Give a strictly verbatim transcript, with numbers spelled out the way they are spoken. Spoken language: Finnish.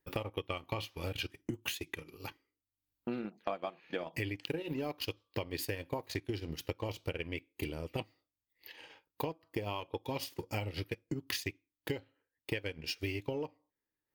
ja tarkoitan kasvuärsykeyksiköllä. Mm, aivan, joo. Eli treenijaksottamiseen kaksi kysymystä Kasperi Mikkilältä. Katkeaako kasvuärsykeyksikkö kevennysviikolla?